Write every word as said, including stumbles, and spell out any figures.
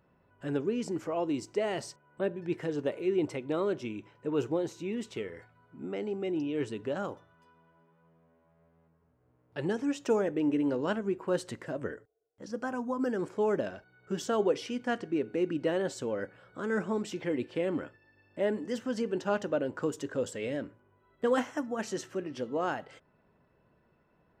And the reason for all these deaths might be because of the alien technology that was once used here, many, many years ago. Another story I've been getting a lot of requests to cover is about a woman in Florida who saw what she thought to be a baby dinosaur on her home security camera. And this was even talked about on Coast to Coast A M. Now, I have watched this footage a lot,